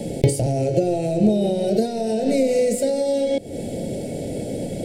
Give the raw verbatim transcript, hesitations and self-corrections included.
सा गा मा धा नि सा